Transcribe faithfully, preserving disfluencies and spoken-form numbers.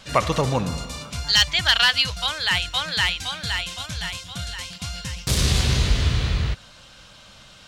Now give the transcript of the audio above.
Per tot el món. La teva ràdio online, online, online, online, online.